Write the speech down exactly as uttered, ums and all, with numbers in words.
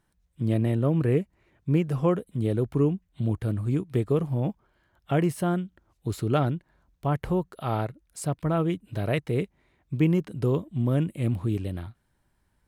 ᱧᱮᱱᱮᱞᱚᱢ ᱨᱮ ᱢᱤᱫᱦᱚᱲ ᱧᱮᱞᱩᱯᱨᱩᱢ ᱢᱩᱴᱷᱟᱹᱱ ᱦᱩᱭᱩᱜ ᱵᱮᱜᱚᱨ ᱦᱚᱸ ᱟᱹᱲᱤᱥᱟᱱ, ᱩᱥᱩᱞᱟᱱ ᱯᱟᱴᱷᱚᱠ ᱟᱨ ᱥᱟᱯᱲᱟᱣᱤᱡ ᱫᱟᱨᱟᱭᱛᱮ ᱵᱤᱱᱤᱛ ᱫᱚ ᱢᱟᱹᱱ ᱮᱢ ᱦᱩᱭ ᱞᱮᱱᱟ ᱾